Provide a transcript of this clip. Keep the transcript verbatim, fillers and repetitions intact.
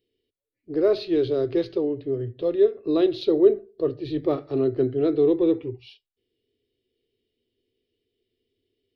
Gràcies a aquesta última victòria, l'any següent participà en el Campionat d'Europa de clubs.